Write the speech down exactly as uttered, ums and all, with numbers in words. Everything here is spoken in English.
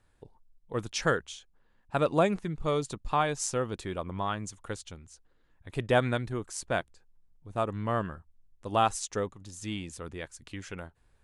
or the Church, have at length imposed a pious servitude on the minds of Christians, and condemned them to expect, without a murmur, the last stroke of disease or the executioner.